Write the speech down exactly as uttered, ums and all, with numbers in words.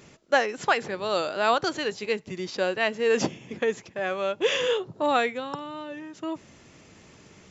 like Smart is clever like I wanted to say the chicken is delicious then I say the chicken is clever oh my god it's so